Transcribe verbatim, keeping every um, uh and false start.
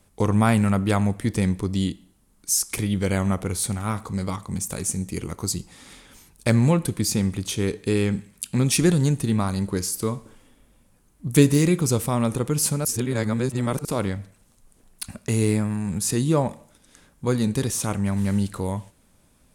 ormai non abbiamo più tempo di scrivere a una persona ah come va, come stai, sentirla così. È molto più semplice e non ci vedo niente di male in questo, vedere cosa fa un'altra persona se li legano di martorio. E um, se io voglio interessarmi a un mio amico,